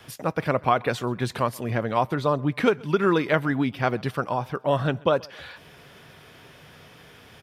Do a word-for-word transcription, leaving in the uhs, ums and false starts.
it's not the kind of podcast where we're just constantly having authors on. We could literally every week have a different author on, but